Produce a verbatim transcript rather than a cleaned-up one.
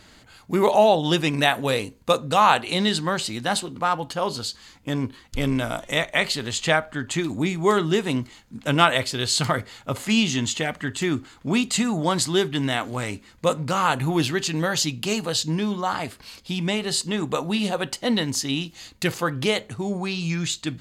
We were all living that way. But God, in his mercy, that's what the Bible tells us in, in uh, Exodus chapter two. We were living, uh, not Exodus, sorry, Ephesians chapter two. We too once lived in that way. But God, who is rich in mercy, gave us new life. He made us new. But we have a tendency to forget who we used to be.